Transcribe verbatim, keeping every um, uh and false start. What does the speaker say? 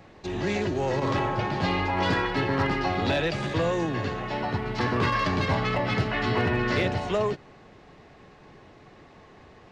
Reward, let it flow. It flows.